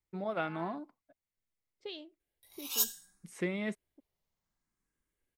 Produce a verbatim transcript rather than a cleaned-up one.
moda, ¿no? Sí, sí, sí. Sí, es